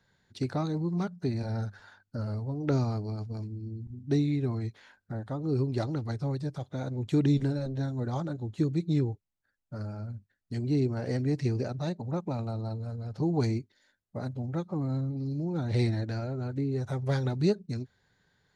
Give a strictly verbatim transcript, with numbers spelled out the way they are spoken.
Chỉ có cái vướng mắc thì à, ờ, vấn đề và, và đi rồi à, có người hướng dẫn là vậy thôi, chứ thật ra anh cũng chưa đi nữa, anh ra ngoài đó anh cũng chưa biết nhiều. à, những gì mà em giới thiệu thì anh thấy cũng rất là là, là, là, là thú vị, và anh cũng rất là muốn là hè này đỡ, đỡ đi tham quan đã biết những